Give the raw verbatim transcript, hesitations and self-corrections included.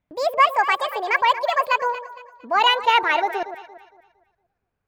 दिसभर सोफाचेर सिनेमा पळयत कितें बसला तूं? बऱ्यान खेळ भायर वचून.